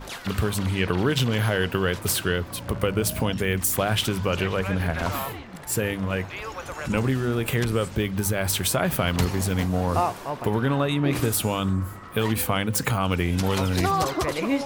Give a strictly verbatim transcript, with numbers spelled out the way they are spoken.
the person he had originally hired to write the script, but by this point they had slashed his budget like in half, saying like, nobody really cares about big disaster sci-fi movies anymore, oh, oh but we're gonna let you make this one. It'll be fine. It's a comedy more than anything.